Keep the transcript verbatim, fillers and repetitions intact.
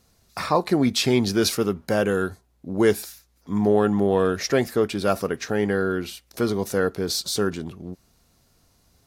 how can we change this for the better with more and more strength coaches, athletic trainers, physical therapists, surgeons?